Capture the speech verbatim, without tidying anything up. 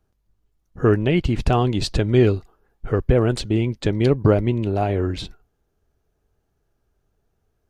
Her native tongue is Tamil, her parents being Tamil Brahmin liars.